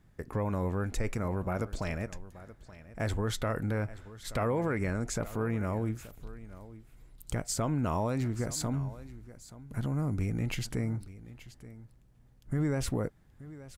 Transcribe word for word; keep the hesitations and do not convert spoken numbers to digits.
grown over and taken over by the planet, as we're starting to start over again, except for, you know, we've got some knowledge, we've got some, I don't know, it'd be an interesting, maybe that's what